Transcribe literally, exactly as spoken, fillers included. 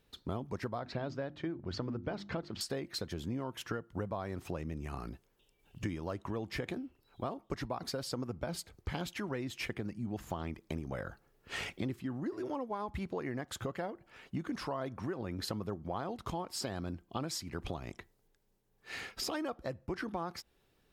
Well, ButcherBox has that too, with some of the best cuts of steak, such as New York strip, ribeye, and filet mignon. Do you like grilled chicken? Well, ButcherBox has some of the best pasture-raised chicken that you will find anywhere. And if you really want to wow people at your next cookout, you can try grilling some of their wild-caught salmon on a cedar plank. Sign up at ButcherBox.